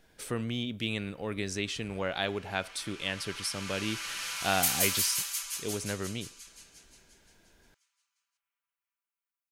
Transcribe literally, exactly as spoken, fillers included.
For me, being in an organization where I would have to answer to somebody, uh, I just, it was never me.